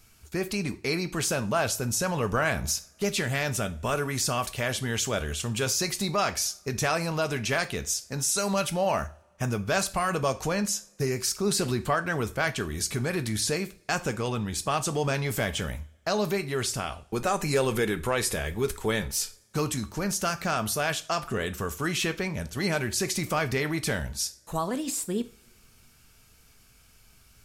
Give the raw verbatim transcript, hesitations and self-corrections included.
fifty to eighty percent less than similar brands. Get your hands on buttery soft cashmere sweaters from just sixty bucks, Italian leather jackets, and so much more. And the best part about Quince, they exclusively partner with factories committed to safe, ethical, and responsible manufacturing. Elevate your style without the elevated price tag with Quince. Go to quince.com slash upgrade for free shipping and three sixty-five day returns. Quality sleep